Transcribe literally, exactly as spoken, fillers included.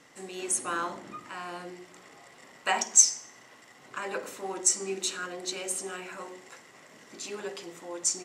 for me as well. Um, but I look forward to new challenges, and I hope that you are looking forward to new